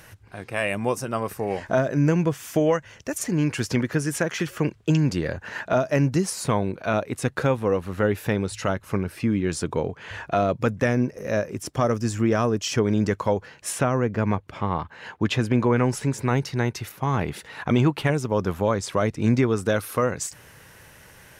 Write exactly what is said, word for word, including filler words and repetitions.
Okay, and what's at number four? Uh, number four, that's an interesting because it's actually from India. Uh, and this song, uh, it's a cover of a very famous track from a few years ago. Uh, but then uh, it's part of this reality show in India called Saregama, which has been going on since nineteen ninety-five. I mean, who cares about the voice, right? India was there first.